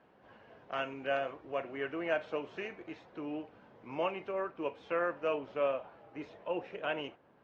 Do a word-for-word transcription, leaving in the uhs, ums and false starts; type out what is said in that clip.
And uh, what we are doing at SOCIP is to monitor, to observe those uh, these oceanic